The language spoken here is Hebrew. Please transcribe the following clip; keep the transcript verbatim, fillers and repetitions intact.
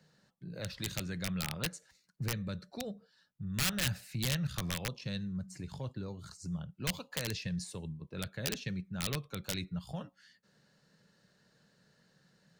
להשליך על זה גם לארץ, והם בדקו מה מאפיין חברות שהן מצליחות לאורך זמן. לא רק כאלה שהן שורדות, אלא כאלה שהן מתנהלות כלכלית נכון,